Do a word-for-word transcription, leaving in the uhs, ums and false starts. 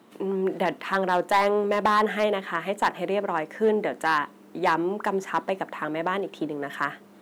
เดี๋ยวทางเราแจ้งแม่บ้านให้นะคะให้จัดให้เรียบร้อยขึ้นเดี๋ยวจะย้ำกำชับไปกับทางแม่บ้านอีกทีนึงนะคะ